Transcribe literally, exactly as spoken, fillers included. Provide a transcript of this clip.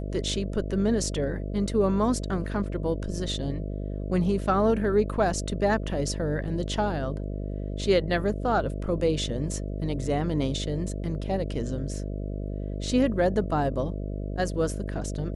that she put the minister into a most uncomfortable position when he followed her request to baptize her and the child. She had never thought of probations and examinations and catechisms. She had read the Bible, as was the custom,